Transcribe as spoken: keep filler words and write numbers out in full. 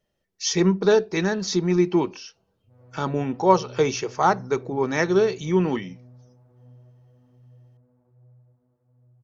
Sempre tenen similituds, amb un cos aixafat de color negre i un ull.